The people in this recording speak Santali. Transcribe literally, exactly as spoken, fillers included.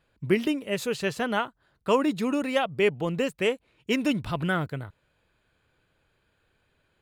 ᱵᱤᱞᱰᱤᱝ ᱮᱥᱳᱥᱤᱭᱮᱥᱚᱱᱟᱜ ᱠᱟᱹᱣᱰᱤ ᱡᱩᱲᱩ ᱨᱮᱭᱟᱜ ᱵᱮᱼᱵᱚᱱᱫᱮᱡ ᱛᱮ ᱤᱧ ᱫᱩᱧ ᱵᱷᱟᱵᱽᱱᱟ ᱟᱠᱟᱱᱟ ᱾